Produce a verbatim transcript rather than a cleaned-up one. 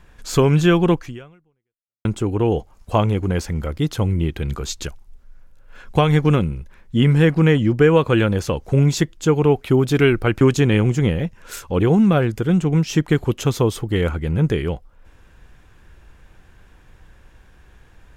섬 지역으로 귀양을 보내는 쪽으로 광해군의 생각이 정리된 것이죠. 광해군은 임해군의 유배와 관련해서 공식적으로 교지를 발표지 내용 중에 어려운 말들은 조금 쉽게 고쳐서 소개하겠는데요.